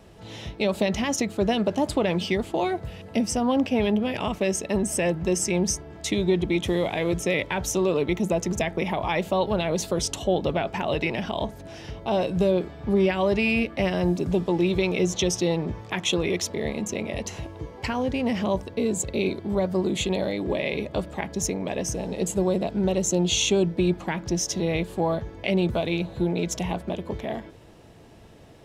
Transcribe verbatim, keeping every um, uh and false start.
You know, fantastic for them, but that's what I'm here for. If someone came into my office and said, this seems too good to be true, I would say absolutely, because that's exactly how I felt when I was first told about Paladina Health. Uh, the reality and the believing is just in actually experiencing it. Paladina Health is a revolutionary way of practicing medicine. It's the way that medicine should be practiced today for anybody who needs to have medical care.